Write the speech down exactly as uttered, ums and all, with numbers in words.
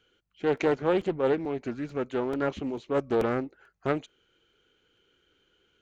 شرکت‌هایی که برای محیط‌زیست و جامعه نقش مثبت دارند همچنین